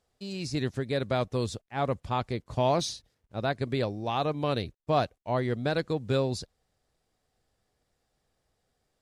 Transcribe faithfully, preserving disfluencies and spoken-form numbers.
easy to forget about those out-of-pocket costs. Now, that can be a lot of money, but are your medical bills